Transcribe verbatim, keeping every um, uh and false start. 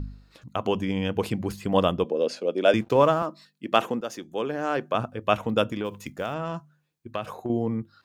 από την εποχή που θυμόταν το ποδόσφαιρο. Δηλαδή τώρα υπάρχουν τα συμβόλαια, υπά, υπάρχουν τα τηλεοπτικά, υπάρχουν